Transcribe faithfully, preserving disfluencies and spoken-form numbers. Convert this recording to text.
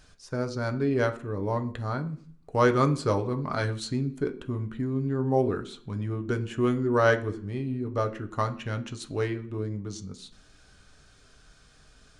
says Andy after a long time. Quite unseldom I have seen fit to impugn your molars when you have been chewing the rag with me about your conscientious way of doing business.